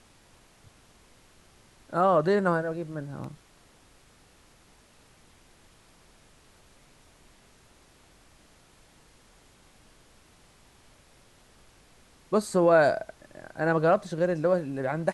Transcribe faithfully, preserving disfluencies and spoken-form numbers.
اه دي انا انا بجيب منها اه. بص هو انا ما جربتش غير اللي هو اللي عند